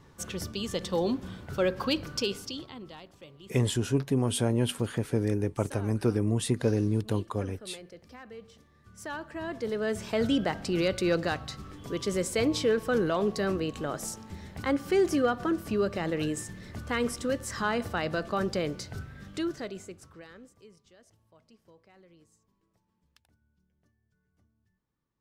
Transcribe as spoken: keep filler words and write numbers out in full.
Crispies at home for a quick, tasty and diet-friendly. En sus últimos años fue jefe del departamento de música del Newton College. Sauerkraut delivers healthy bacteria to your gut, which is essential for long-term weight loss, and fills you up on fewer calories thanks to its high fiber content. two hundred thirty-six grams is just forty-four calories.